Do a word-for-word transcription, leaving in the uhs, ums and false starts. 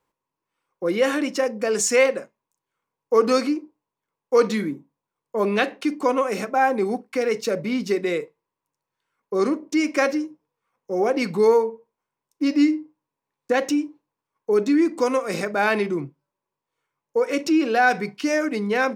o yahri caggal seeɗa o dogi o diwi o ŋakki kono e heɓani wukkere cabiije ɗe o rutti kadi o waɗi goo ɗiɗi tati o diwi kono e heɓani ɗum o eti laabi kewɗi nyam